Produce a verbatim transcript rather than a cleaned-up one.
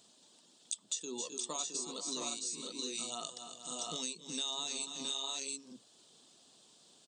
to approximately uh, zero point nine nine